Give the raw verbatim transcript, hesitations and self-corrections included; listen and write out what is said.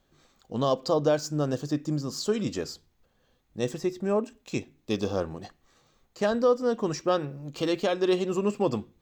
Ona aptal dersinden nefret ettiğimizi nasıl söyleyeceğiz? Nefret etmiyorduk ki, dedi Hermione. Kendi adına konuş, ben kelekerleri henüz unutmadım.